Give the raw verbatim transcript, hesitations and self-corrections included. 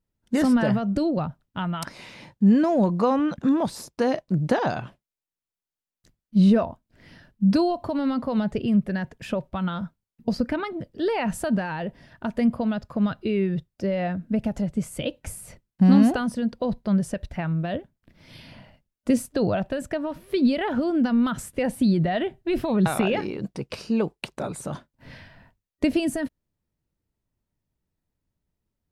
Just som det. Är vad då, Anna? Någon måste dö. Ja. Då kommer man komma till internetshopparna och så kan man läsa där att den kommer att komma ut eh, vecka trettiosex. Mm. Någonstans runt åttonde september. Det står att det ska vara fyrahundra mastiga sidor. Vi får väl ja, se. Det är ju inte klokt alltså. Det finns en